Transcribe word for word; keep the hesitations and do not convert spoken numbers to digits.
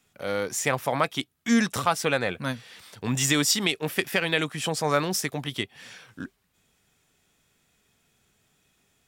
Euh, c'est un format qui est ultra solennel. Ouais. On me disait aussi, mais on fait, faire une allocution sans annonce, c'est compliqué. Le...